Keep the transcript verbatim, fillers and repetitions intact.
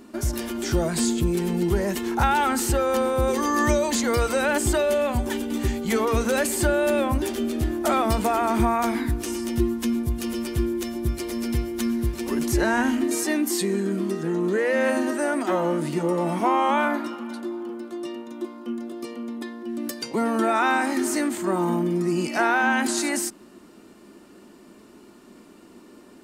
Trust you with our sorrows. You're the song, you're the song of our hearts. We're dancing to the rhythm of your heart. We're rising from the ashes.